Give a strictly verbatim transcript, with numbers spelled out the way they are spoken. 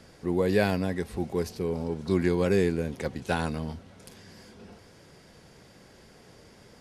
uruguayana, che fu questo Obdulio Varela, il capitano